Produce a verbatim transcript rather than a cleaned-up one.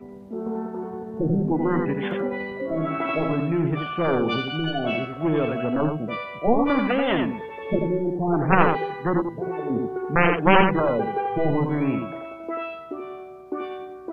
He believed in truth, or renew his soul, his mind, his will, his emotions. Only then could mankind hope that its body might one day fully be.